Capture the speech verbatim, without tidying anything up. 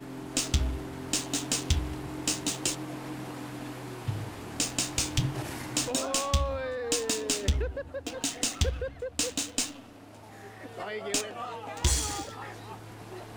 Ôi. Thôi kìa.